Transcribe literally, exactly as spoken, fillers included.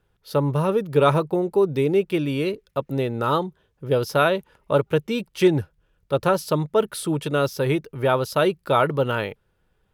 संभावित ग्राहकों को देने के लिए अपने नाम, व्यवसाय और प्रतीक चिह्न तथा संपर्क सूचना सहित व्यावसायिक कार्ड बनाएँ।